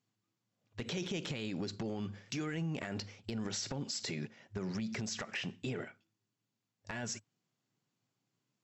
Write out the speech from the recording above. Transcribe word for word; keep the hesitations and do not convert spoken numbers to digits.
The K K K was born during and in response to the Reconstruction era. As